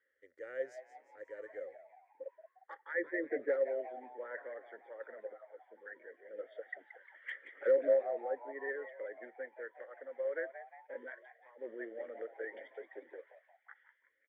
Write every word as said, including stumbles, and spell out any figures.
And guys, I gotta go. I think the Devils and Blackhawks are talking about Alex DeBrincat at the end of the second. I don't know how likely it is, but I do think they're talking about it, and that's probably one of the things they could do.